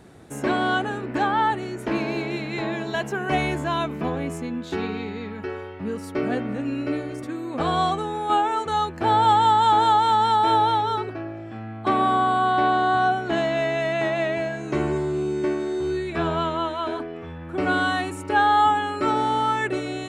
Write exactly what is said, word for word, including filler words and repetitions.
Son of God is here. Let's raise our voice in cheer. We'll spread the news to all the world. Oh, come. Alleluia. Christ our Lord is